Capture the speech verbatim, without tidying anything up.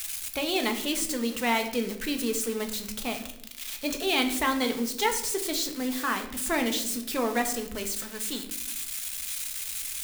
Diana hastily dragged in the previously mentioned keg, and Anne found that it was just sufficiently high to furnish a secure resting place for her feet.